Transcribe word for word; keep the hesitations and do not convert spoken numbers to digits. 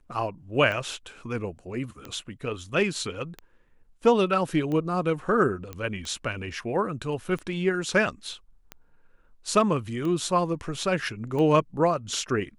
Out west, they don't believe this because they said Philadelphia would not have heard of any Spanish War until fifty years hence. Some of you saw the procession go up Broad Street,